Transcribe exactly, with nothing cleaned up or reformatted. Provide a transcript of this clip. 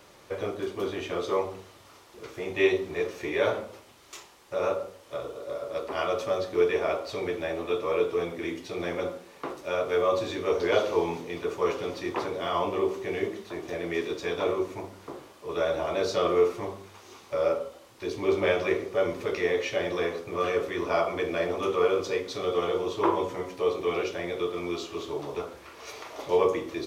Und das muss ich schon sagen, finde ich nicht fair. Eine einundzwanzig Jahre die Heizung mit neunhundert Euro da in den Griff zu nehmen, weil wenn Sie es überhört haben, in der Vorstandssitzung ein Anruf genügt, Sie können mich jederzeit anrufen oder einen Hannes anrufen. Das muss man eigentlich beim Vergleich schon einleuchten, wenn ich viel haben mit neunhundert Euro und sechshundert Euro was haben und fünftausend Euro steigen, dann muss es was haben, oder? Aber bitte.